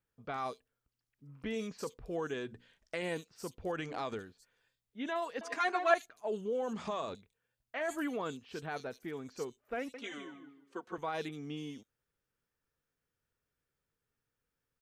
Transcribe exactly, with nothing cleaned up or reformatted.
about being supported and supporting others. You know, it's kind of like a warm hug. Everyone should have that feeling. So thank you for providing me